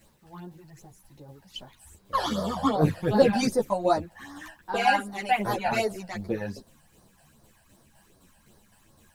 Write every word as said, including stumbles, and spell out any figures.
one who just has to deal with stress. The beautiful one. Bez, um, and Bez, yeah. Bez, Bez.